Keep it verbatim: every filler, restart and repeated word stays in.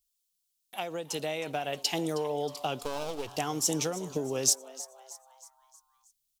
I read today about a ten-year-old uh, girl with Down syndrome who was